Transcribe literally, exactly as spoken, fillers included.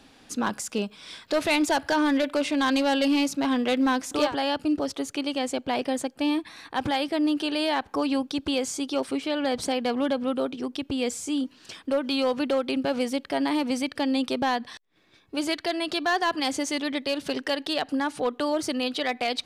Marks के। तो friends आपका हंड्रेड क्वेश्चन आने वाले हैं इसमें हंड्रेड मार्क्स के। अप्लाई आप इन पोस्टर्स के लिए कैसे अप्लाई कर सकते हैं? अप्लाई करने के लिए आपको यूकेपीएससी की official website W W W dot U के P S C dot G O V dot in पर विजिट करना है। विजिट करने के बाद विजिट करने के बाद आप नेसेसरी डिटेल फिल करके अपना फ़ोटो और सिग्नेचर अटैच